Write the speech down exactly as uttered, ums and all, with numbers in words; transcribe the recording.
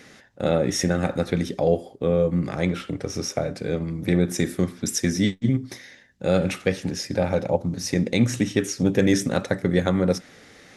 äh, ist sie dann halt natürlich auch ähm, eingeschränkt. Das ist halt ähm, W M C fünf bis C sieben. Äh, entsprechend ist sie da halt auch ein bisschen ängstlich jetzt mit der nächsten Attacke. Wir haben ja das